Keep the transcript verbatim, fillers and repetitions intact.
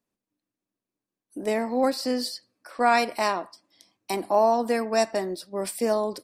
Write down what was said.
Their horses cried out, and all their weapons were filled